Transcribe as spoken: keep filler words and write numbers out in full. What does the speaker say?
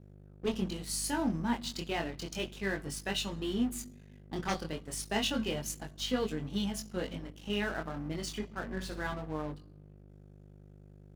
We can do so much together to take care of the special needs and cultivate the special gifts of children He has put in the care of our ministry partners around the world.